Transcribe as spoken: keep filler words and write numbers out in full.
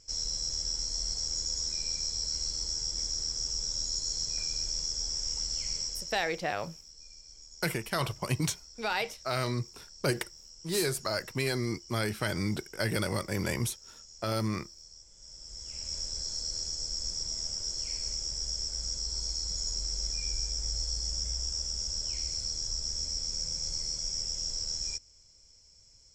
It's a fairy tale. Okay, counterpoint. Right. Um, like, years back, me and my friend, again, I won't name names, um...